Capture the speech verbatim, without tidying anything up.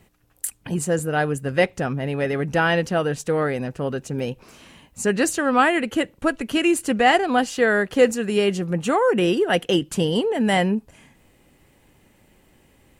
he says that I was the victim. Anyway, they were dying to tell their story, and they've told it to me. So just a reminder to kid, put the kiddies to bed unless your kids are the age of majority, like eighteen, and then